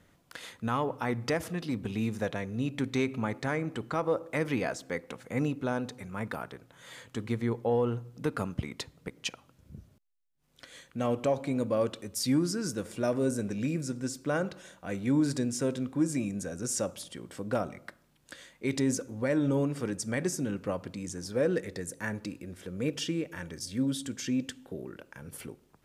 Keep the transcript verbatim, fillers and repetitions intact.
Now, I definitely believe that I need to take my time to cover every aspect of any plant in my garden to give you all the complete picture. Now, talking about its uses, the flowers and the leaves of this plant are used in certain cuisines as a substitute for garlic. It is well known for its medicinal properties as well. It is anti-inflammatory and is used to treat cold and flu.